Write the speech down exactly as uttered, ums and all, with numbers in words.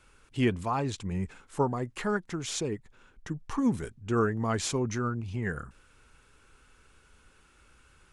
He advised me, for my character's sake, to prove it during my sojourn here.